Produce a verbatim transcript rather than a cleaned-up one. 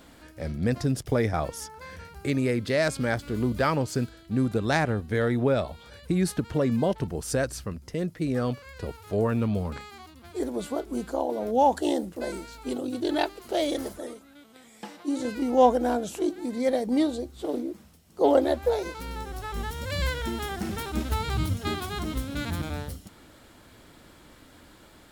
and Minton's Playhouse. N E A jazz master Lou Donaldson knew the latter very well. He used to play multiple sets from ten p.m. till four in the morning. It was what we call a walk-in place. You know, you didn't have to pay anything. You just be walking down the street, you'd hear that music, so you go in that place.